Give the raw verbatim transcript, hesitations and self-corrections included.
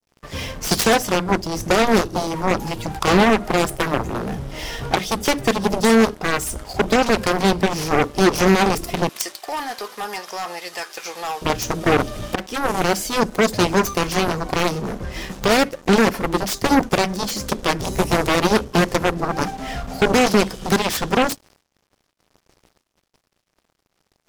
Сейчас работы издания и его YouTube-канала приостановлены. Архитектор Евгений Ас, художник Андрей Биржо и журналист Филипп Цитко, на тот момент главный редактор журнала «Большой город», покинули Россию после его вторжения в Украину. Поэт Лев Рубинштейн трагически погиб в январе этого года. Художник Гриша Брус